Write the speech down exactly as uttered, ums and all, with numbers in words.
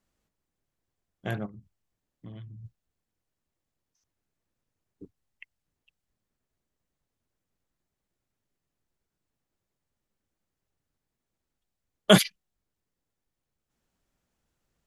Eh no. Mhm.